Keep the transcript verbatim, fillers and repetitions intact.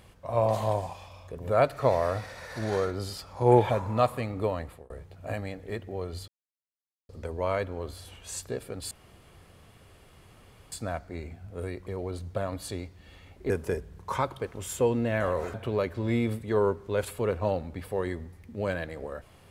Oh, that car was oh. had nothing going for it. I mean, it was, the ride was stiff and snappy. It was bouncy. It, the cockpit was so narrow to like leave your left foot at home before you went anywhere.